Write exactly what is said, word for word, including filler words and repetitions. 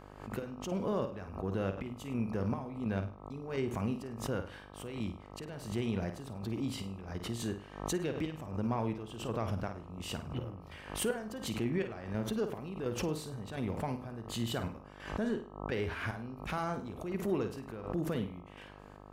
跟中俄两国的边境的贸易呢，因为防疫政策，所以这段时间以来，自从这个疫情以来，其实这个边防的贸易都是受到很大的影响的。虽然这几个月来呢，这个防疫的措施很像有放宽的迹象了，但是北韩它也恢复了这个部分与